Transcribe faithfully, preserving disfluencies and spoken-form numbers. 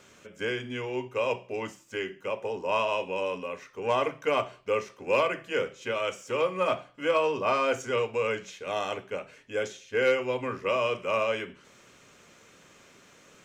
День у капустика плавала шкварка, до шкварки часена вялася бичарка. Я ще вам жадаю